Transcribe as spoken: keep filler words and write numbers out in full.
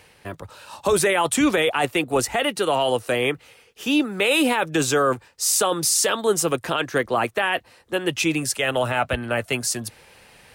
Jose Altuve, I think, was headed to the Hall of Fame. He may have deserved some semblance of a contract like that. Then the cheating scandal happened, and I think since